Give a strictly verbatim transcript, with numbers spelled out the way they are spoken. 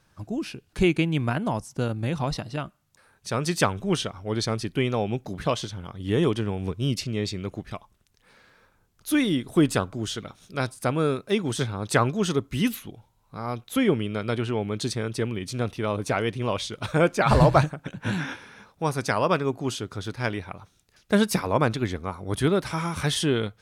讲故事，可以给你满脑子的美好想象。讲起讲故事啊，我就想起对应到我们股票市场上也有这种文艺青年型的股票。最会讲故事的，那咱们 A 股市场上讲故事的鼻祖啊，最有名的那就是我们之前节目里经常提到的贾跃亭老师，贾老板。哇塞，贾老板这个故事可是太厉害了。但是贾老板这个人啊，我觉得他还是